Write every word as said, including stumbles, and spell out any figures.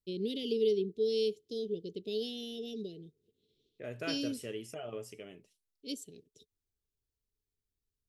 eh, no era libre de impuestos, lo que te pagaban, bueno. Claro, estaba eh, terciarizado, básicamente. Exacto.